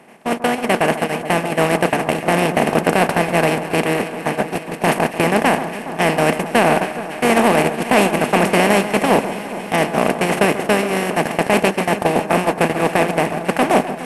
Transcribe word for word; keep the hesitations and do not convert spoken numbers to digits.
本当にだからその痛み止めとか痛みみたいなことが患者が言っているあの痛さっていうのがあの実は普通の方が痛いのかもしれないけどあのでそういう、そういうなんか社会的なこう暗黙の了解みたいなのとかも